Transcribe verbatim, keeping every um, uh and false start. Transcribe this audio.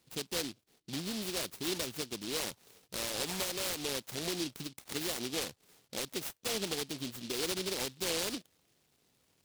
어쨌든 묵은지가 제일 맛있었거든요. 어, 엄마나 뭐 장모님 그런 게 아니고 어떤 식당에서 먹었던 김치인데 여러분들은 어떤